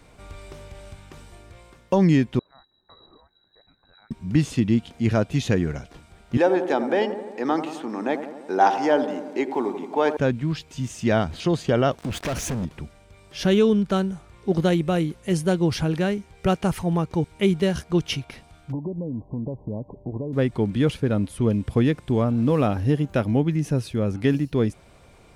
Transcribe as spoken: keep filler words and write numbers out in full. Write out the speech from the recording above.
Ongi ditu bizirik irrati saiorat. Hilabetean behin, emankizun honek larrialdi ekologikoa eta justizia soziala uztartzen ditu. Saio untan, Urdaibai ez dago salgai, plataformako eider gotxik. Guggenheim Fundazioak Urdaibaiko biosferan zuen proiektuan nola herritar mobilizazioaz gelditua izan.